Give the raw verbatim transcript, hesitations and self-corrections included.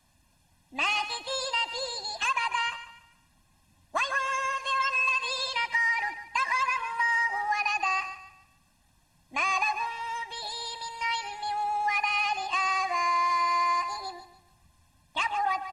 ماكثين فيه أبدا وينذر الذين قالوا اتخذ الله ولدا ما لهم به من علم ولا لآبائهم كبرت